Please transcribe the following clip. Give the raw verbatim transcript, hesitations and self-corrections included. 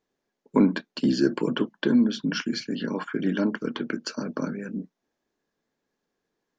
Und diese Produkte müssen schließlich auch für die Landwirte bezahlbar werden.